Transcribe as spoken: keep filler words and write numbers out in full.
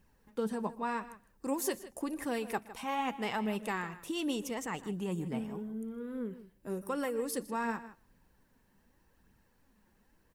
ตัวเธอบอกว่ารู้สึกคุ้นเคยกับแพทย์ในอเมริกาที่มีเชื้อสายอินเดียอยู่แล้วเออก็เลยรู้สึกว่า